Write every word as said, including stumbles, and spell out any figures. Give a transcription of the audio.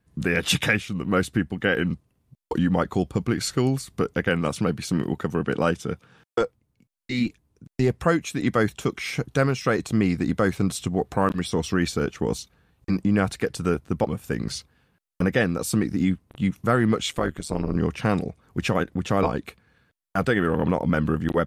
the education that most people get in what you might call public schools. But again, that's maybe something we'll cover a bit later. But the the approach that you both took sh- demonstrated to me that you both understood what primary source research was, and you know how to get to the, the bottom of things. And again, that's something that you, you very much focus on on your channel, which I which I like. Now, don't get me wrong, I'm not a member of your web